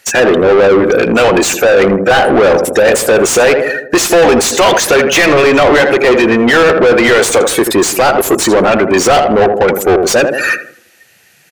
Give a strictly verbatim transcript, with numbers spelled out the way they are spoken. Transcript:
telling, although no one is faring that well today, it's fair to say. This fall in stocks, though generally not replicated in Europe, where the Euro Stoxx fifty is flat, the F T S E one hundred is up zero point four percent.